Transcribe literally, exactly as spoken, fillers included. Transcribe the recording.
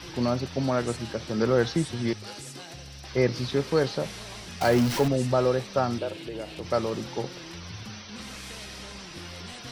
uno hace como la clasificación de los ejercicios, y ejercicio de fuerza, hay como un valor estándar de gasto calórico